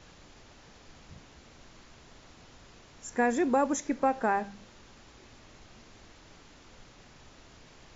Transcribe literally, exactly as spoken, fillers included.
Скажи бабушке пока.